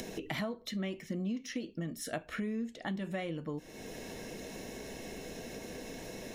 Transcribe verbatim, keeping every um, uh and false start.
help to make the new treatments approved and available.